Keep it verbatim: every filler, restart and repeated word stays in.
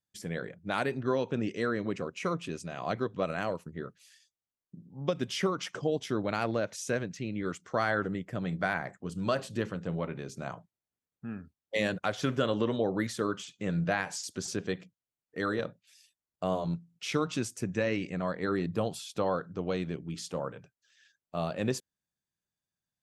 Houston area. Now, I didn't grow up in the area in which our church is now. I grew up about an hour from here. But the church culture when I left seventeen years prior to me coming back was much different than what it is now. Hmm. And I should have done a little more research in that specific area. Um, churches today in our area don't start the way that we started. Uh, and this